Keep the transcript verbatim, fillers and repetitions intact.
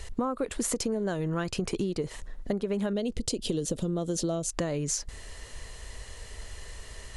Margaret was sitting alone writing to Edith and giving her many particulars of her mother's last days.